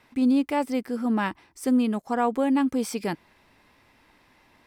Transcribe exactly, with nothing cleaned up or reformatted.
बिनि गाज्रि गोहोमआ जोंनि नखरावबो नांफैसिगोन.